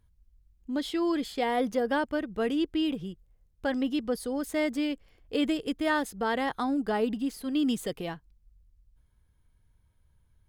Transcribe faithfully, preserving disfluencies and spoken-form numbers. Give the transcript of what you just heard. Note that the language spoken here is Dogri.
मश्हूर शैल जगह पर बड़ी भीड़ ही पर मिगी बसोस ऐ जे एह्दे इतिहास बारै अऊं गाइड गी सुनी निं सकेआ।